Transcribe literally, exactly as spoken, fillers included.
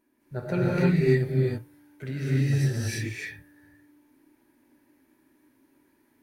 Natalie, please message.